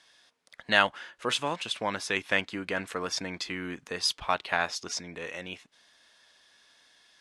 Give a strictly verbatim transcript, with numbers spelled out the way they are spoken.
Now, first of all, just want to say thank you again for listening to this podcast, listening to any